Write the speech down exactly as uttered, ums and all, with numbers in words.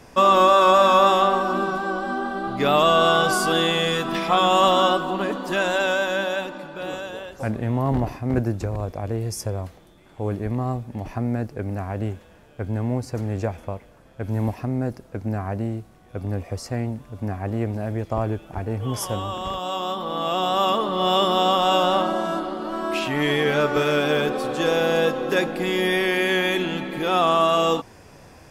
قاصد حضرتك بس. الإمام محمد الجواد عليه السلام هو الإمام محمد بن علي بن موسى بن جعفر بن محمد بن علي بن الحسين بن علي بن أبي طالب عليهم السلام. شيبة جدك الكاظم